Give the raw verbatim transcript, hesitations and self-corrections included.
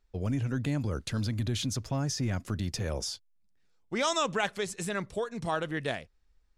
one eight hundred gambler. Terms and conditions apply. See app for details. We all know breakfast is an important part of your day.